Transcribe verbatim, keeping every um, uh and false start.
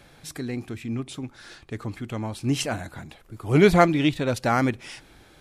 Das Gelenk durch die Nutzung der Computermaus nicht anerkannt. Begründet haben die Richter das damit,